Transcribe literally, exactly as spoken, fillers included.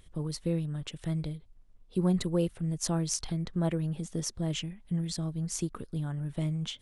but was very much offended. He went away from the Tsar's tent muttering his displeasure and resolving secretly on revenge.